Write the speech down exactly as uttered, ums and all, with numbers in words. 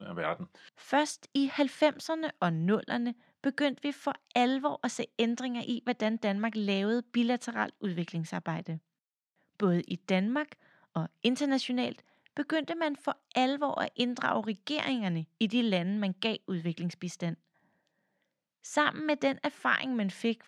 af verden. Først i halvfemserne og nullerne begyndte vi for alvor at se ændringer i, hvordan Danmark lavede bilateralt udviklingsarbejde. Både i Danmark og internationalt begyndte man for alvor at inddrage regeringerne i de lande, man gav udviklingsbistand. Sammen med den erfaring, man fik